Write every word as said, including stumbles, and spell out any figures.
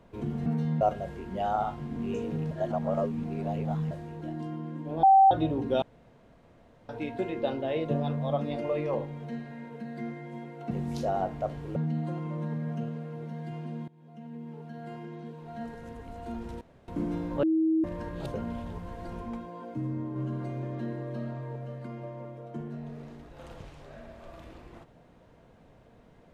karena nantinya di dalam orang wilayah nantinya. Memang diduga hati itu ditandai dengan orang yang loyo. Dia bisa terpulang.